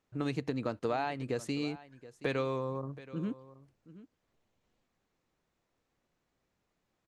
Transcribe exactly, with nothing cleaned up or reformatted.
No me dijiste ni cuánto va, ni qué así, pero... ujú.